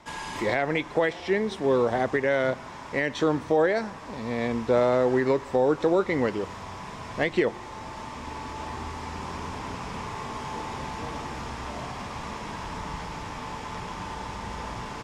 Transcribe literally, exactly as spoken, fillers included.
If you have any questions, we're happy to answer them for you, and uh, we look forward to working with you. Thank you.